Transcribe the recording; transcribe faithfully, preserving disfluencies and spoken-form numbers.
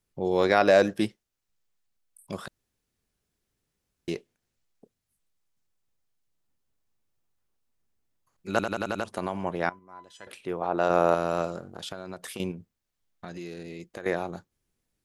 ووجع لي قلبي وخ... لا لا لا لا لا تنمر يا عم على شكلي وعلى عشان انا تخين. عادي يتريق على